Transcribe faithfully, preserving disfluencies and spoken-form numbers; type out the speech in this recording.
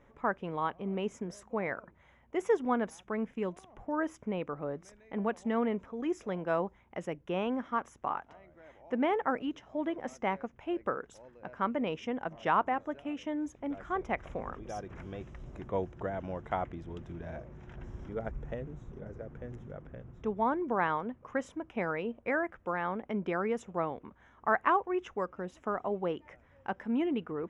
parking lot in Mason Square. This is one of Springfield's poorest neighborhoods and what's known in police lingo as a gang hotspot. The men are each holding a stack of papers, a combination of job applications and contact forms. We gotta make, go grab more copies, we'll do that. You got pens? You guys got pens? You got pens? DeJuan Brown, Chris McCary, Eric Brown, and Darius Rome are outreach workers for Awake, a community group